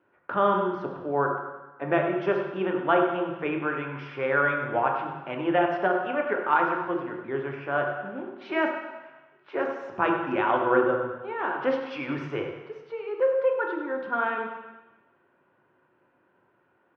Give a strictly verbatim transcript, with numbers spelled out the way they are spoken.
come, support, and that it just even liking, favoriting, sharing, watching any of that stuff, even if your eyes are closed and your ears are shut, mm-hmm. just just spike the algorithm. Yeah. Just juice it. Just it doesn't take much of your time.